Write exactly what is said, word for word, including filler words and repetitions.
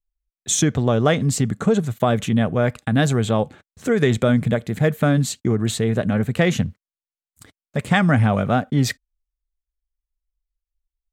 super low latency because of the five G network, and as a result, through these bone conductive headphones, you would receive that notification. The camera, however, is